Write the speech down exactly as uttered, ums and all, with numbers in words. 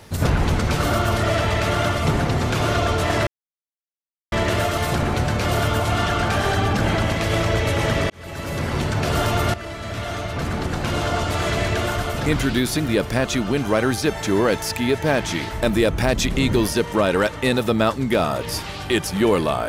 Introducing the Apache Windrider Zip Tour at Ski Apache and the Apache Eagle Zip Rider at Inn of the Mountain Gods. It's your life.